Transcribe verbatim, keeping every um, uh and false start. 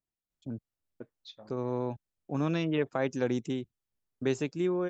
अच्छा। तो उन्होंने ये फाइट लड़ी थी। बेसिकली वो